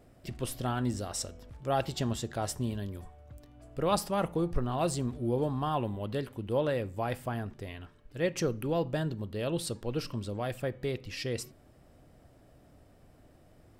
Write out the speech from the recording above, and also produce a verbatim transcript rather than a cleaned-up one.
po strani za sad. Vratit ćemo se kasnije na nju. Prva stvar koju pronalazim u ovom malom modeljku dole je Wi-Fi antena. Reč je o dual band modelu sa podrškom za Wi-Fi pet i šest.